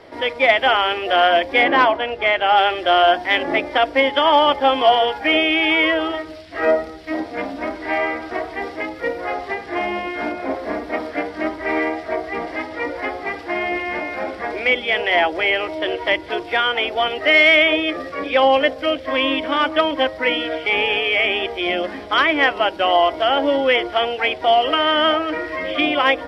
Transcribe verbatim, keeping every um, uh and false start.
To get under, get out and get under, and picked up his automobile. Millionaire Wilson said to Johnny one day, your little sweetheart don't appreciate you. I have a daughter who is hungry for love. She likes